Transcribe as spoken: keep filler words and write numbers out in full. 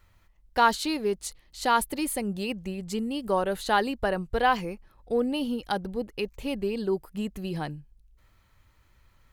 ਕਾਸ਼ੀ ਵਿੱਚ ਸ਼ਾਸਤਰੀ ਸੰਗੀਤ ਦੀ ਜਿੰਨੀ ਗੌਰਵਸ਼ਾਲੀ ਪਰੰਪਰਾ ਹੈ, ਓਨੇ ਹੀ ਅਦਭੁਤ ਇੱਥੇ ਦੇ ਲੋਕਗੀਤ ਵੀ ਹਨ।